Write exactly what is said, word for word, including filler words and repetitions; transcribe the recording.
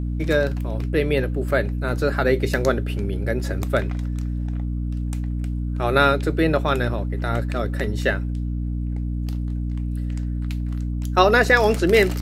一个哦背面的部分，那这是它的一个相关的品名跟成分。好，那这边的话呢，哈，给大家稍微看一下。好，那现在王子面